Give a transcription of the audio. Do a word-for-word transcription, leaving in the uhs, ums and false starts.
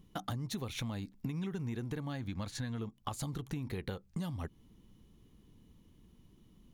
അഞ്ചു വർഷമായി നിങ്ങളുടെ നിരന്തരമായ വിമർശനങ്ങളും അസംതൃപ്തിയും കേട്ട് ഞാൻ മടുത്തു.